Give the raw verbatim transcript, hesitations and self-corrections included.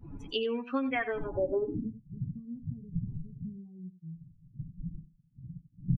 y un fondeador de luz.